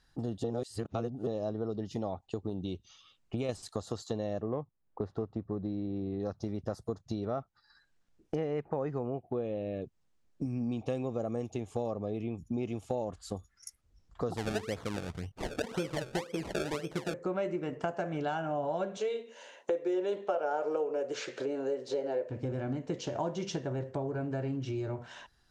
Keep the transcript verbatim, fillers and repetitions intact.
del genere a livello del ginocchio, quindi riesco a sostenerlo, questo tipo di attività sportiva, e poi comunque mi tengo veramente in forma, mi, rin- mi rinforzo, cosa che mi piace molto. Per come è diventata Milano oggi è bene impararlo una disciplina del genere, perché veramente c'è, oggi c'è da aver paura andare in giro.